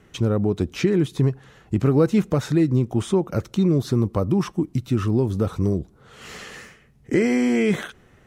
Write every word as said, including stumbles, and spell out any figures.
работать челюстями и, проглотив последний кусок, откинулся на подушку и тяжело вздохнул. «Эх,